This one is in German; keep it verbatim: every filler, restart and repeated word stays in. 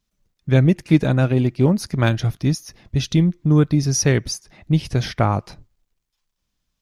Wer Mitglied einer Religionsgemeinschaft ist, bestimmt nur diese selbst, nicht der Staat.